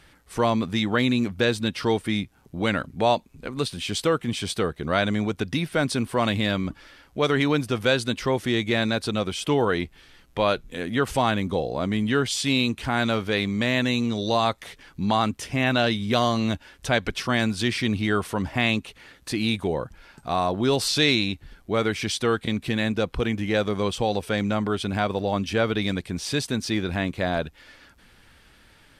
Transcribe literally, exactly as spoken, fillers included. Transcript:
from the reigning Vezina Trophy winner. Well, listen, Shesterkin, Shesterkin, right? I mean, with the defense in front of him, whether he wins the Vezina Trophy again, that's another story. But you're finding goal. I mean, you're seeing kind of a Manning, Luck, Montana, Young type of transition here from Hank to Igor. Uh, we'll see whether Shesterkin can end up putting together those Hall of Fame numbers and have the longevity and the consistency that Hank had.